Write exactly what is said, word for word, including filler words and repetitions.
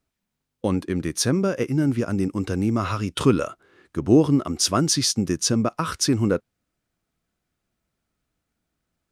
Und im Dezember erinnern wir an den Unternehmer Harry Trüller, geboren am zwanzigsten Dezember achtzehnhundert.